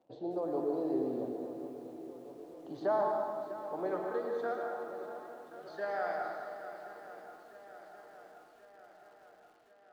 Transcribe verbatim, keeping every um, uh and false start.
haciendo lo que debía. Quizás con menos prensa, quizás